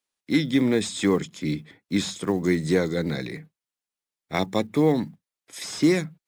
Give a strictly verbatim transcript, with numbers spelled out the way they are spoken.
и гимнастерки из строгой диагонали. А потом все